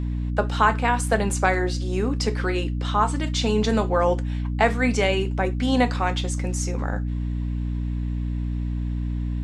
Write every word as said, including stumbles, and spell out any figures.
the podcast that inspires you to create positive change in the world every day by being a conscious consumer.